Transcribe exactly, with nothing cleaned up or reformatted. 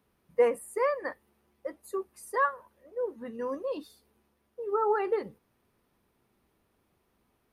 D ass-an d tukksa n ubunun-ik i wawalen.